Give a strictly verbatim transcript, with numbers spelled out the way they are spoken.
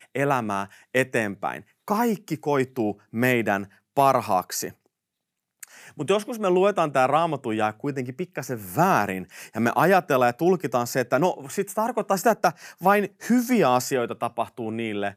elämää eteenpäin. Kaikki koituu meidän parhaaksi. Mutta joskus me luetaan tämä Raamatun jae kuitenkin pikkasen väärin ja me ajatellaan ja tulkitaan se, että no sit se tarkoittaa sitä, että vain hyviä asioita tapahtuu niille,